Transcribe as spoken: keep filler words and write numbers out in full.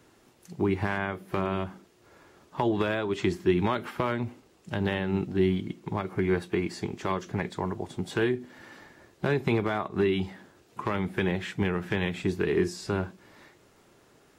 we have a hole there which is the microphone, and then the micro U S B sync charge connector on the bottom too. The only thing about the chrome finish, mirror finish, is that it is uh,